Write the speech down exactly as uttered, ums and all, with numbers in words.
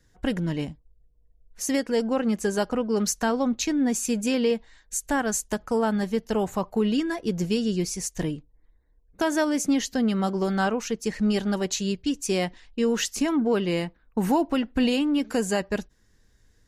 Прыгнули. В светлой горнице за круглым столом чинно сидели староста клана ветров Акулина и две ее сестры. Казалось, ничто не могло нарушить их мирного чаепития, и уж тем более вопль пленника заперт